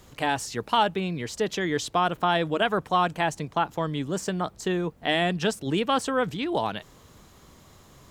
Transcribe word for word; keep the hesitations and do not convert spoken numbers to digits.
Podcasts, your Podbean, your Stitcher, your Spotify, whatever podcasting platform you listen to, and just leave us a review on it.